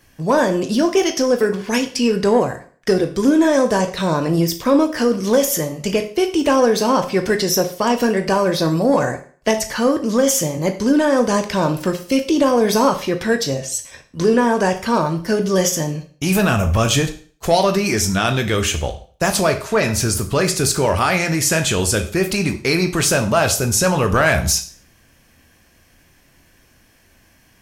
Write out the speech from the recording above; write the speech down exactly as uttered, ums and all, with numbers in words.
One, you'll get it delivered right to your door. Go to Blue Nile dot com and use promo code LISTEN to get fifty dollars off your purchase of five hundred dollars or more. That's code LISTEN at Blue Nile dot com for fifty dollars off your purchase. Blue Nile dot com, code LISTEN. Even on a budget, quality is non-negotiable. That's why Quince is the place to score high-end essentials at fifty to eighty percent less than similar brands.